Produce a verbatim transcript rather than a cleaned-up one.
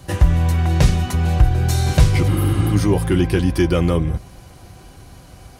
Je veux toujours que les qualités d'un homme